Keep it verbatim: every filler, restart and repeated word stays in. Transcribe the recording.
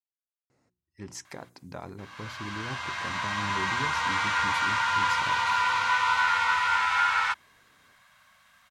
El scat da la posibilidad de cantar melodías y ritmos improvisados.